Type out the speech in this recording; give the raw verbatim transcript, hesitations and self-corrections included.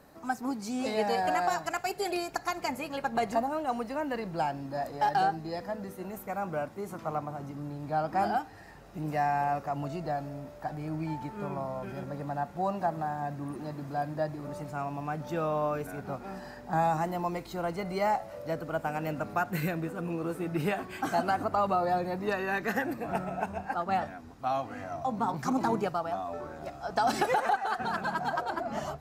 Mas Muji yeah. gitu. Kenapa kenapa itu yang ditekankan sih ngelipat baju? Karena kan Kang Muji kan dari Belanda ya, uh -uh. dan dia kan di sini sekarang berarti setelah Mas Haji meninggal kan uh -uh. tinggal Kak Muji dan Kak Dewi gitu hmm. loh. Biar bagaimanapun karena dulunya di Belanda diurusin sama Mama Joyce gitu. Uh, hanya mau make sure aja dia jatuh pada tangan yang tepat yang bisa mengurusi dia. Karena aku tahu bawelnya dia ya kan. Hmm. Bawel? Bawel. Oh bawel, kamu tahu dia bawel? Bawel. Ya, tahu.